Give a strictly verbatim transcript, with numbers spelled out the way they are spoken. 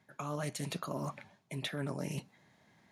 all identical internally.